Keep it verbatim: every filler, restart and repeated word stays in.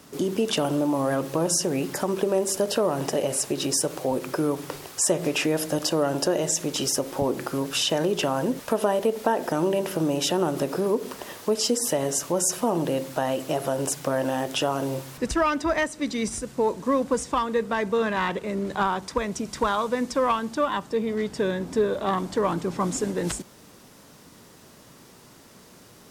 E P John Memorial Bursary complements the Toronto S V G Support Group. Secretary of the Toronto S V G Support Group, Shelley John, provided background information on the group, which she says was founded by Evans Bernard John. The Toronto S V G Support Group was founded by Bernard in uh, twenty twelve in Toronto after he returned to um, Toronto from Saint Vincent.